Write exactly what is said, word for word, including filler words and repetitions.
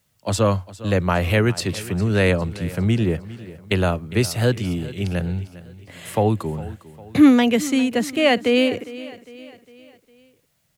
og så lade MyHeritage finde ud af, om de er familie, eller hvis havde de en eller anden forudgående? Man kan sige, der sker det,